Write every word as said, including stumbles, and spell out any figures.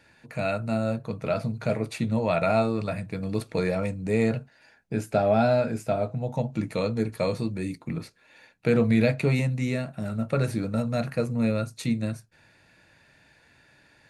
Cada nada encontrabas un carro chino varado, la gente no los podía vender, estaba, estaba como complicado el mercado de esos vehículos. Pero mira que hoy en día han aparecido unas marcas nuevas chinas